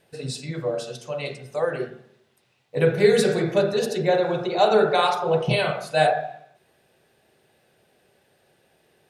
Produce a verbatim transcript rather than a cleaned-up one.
these few verses, twenty-eight to thirty, it appears if we put this together with the other gospel accounts that